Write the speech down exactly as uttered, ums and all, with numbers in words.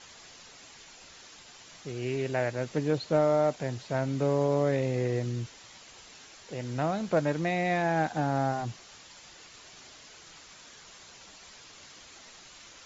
Sí, la verdad pues yo estaba pensando en, en no, en ponerme a, a